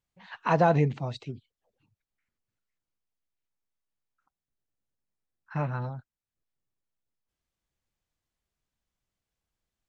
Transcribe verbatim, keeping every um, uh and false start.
आजाद हिंद फौज थी। हाँ हाँ